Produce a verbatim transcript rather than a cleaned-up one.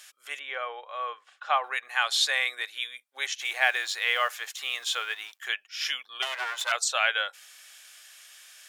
video of Kyle Rittenhouse saying that he wished he had his A R fifteen so that he could shoot looters outside a